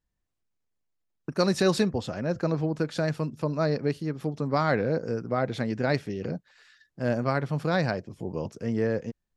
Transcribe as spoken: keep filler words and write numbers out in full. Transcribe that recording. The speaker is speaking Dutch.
Het kan iets heel simpels zijn. Hè? Het kan bijvoorbeeld ook zijn van, van nou, weet je, je hebt bijvoorbeeld een waarde. Uh, waarden zijn je drijfveren. Uh, een waarde van vrijheid bijvoorbeeld. En je,